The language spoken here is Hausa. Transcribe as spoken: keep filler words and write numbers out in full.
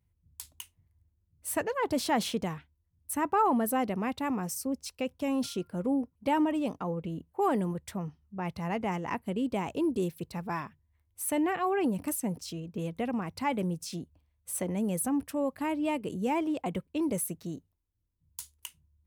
Sadara ta sha shida ta ba wa maza da mata masu cikakken shekaru damar yin aure kowane mutum ba tare da la'akari da inda ya fita ba, sannan auren ya kasance da yardar mata da miji, sannan ya zamto kariya ga iyali a duk inda suke.